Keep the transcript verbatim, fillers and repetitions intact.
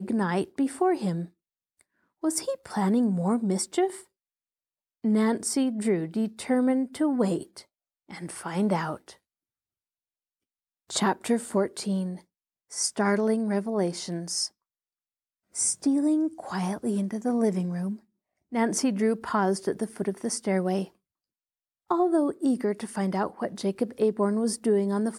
night before him. Was he planning more mischief? Nancy Drew determined to wait and find out. Chapter fourteen. Startling Revelations. Stealing quietly into the living room, Nancy Drew paused at the foot of the stairway. Although eager to find out what Jacob Aborn was doing on the